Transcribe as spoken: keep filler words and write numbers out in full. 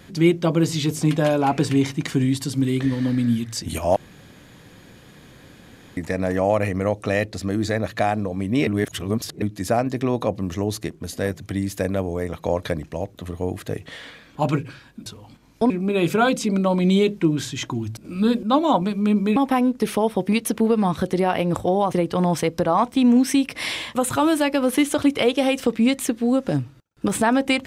wird, aber es ist jetzt nicht äh, lebenswichtig für uns, dass wir irgendwo nominiert sind. Ja. In diesen Jahren haben wir auch gelernt, dass wir uns eigentlich gerne nominieren. Wir schauen in die Sendung, schauen, aber am Schluss gibt es den Preis denen, die eigentlich gar keine Platten verkauft haben. Aber so. Wir haben Freude, sind wir nominiert, das ist gut. Nochmal, wir, wir, wir Unabhängig davon, von Büzenbuben macht ihr ja eigentlich auch, also ihr habt auch noch separate Musik. Was kann man sagen, was ist so ein bisschen die Eigenheit von Büzenbuben? Was nehmt ihr